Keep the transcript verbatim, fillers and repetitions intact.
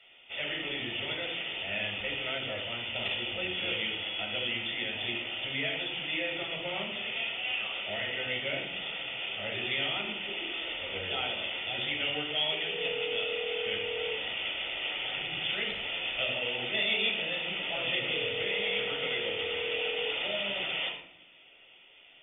Everybody to join us and patronize our fine sponsor. We play tribute on W T S C. Do we have Mister Diaz on the phone? All right, very good. All right, is he on? Oh, there he is. Does he know we're calling him? Yes, he does. Good. He's streaming. Oh, David.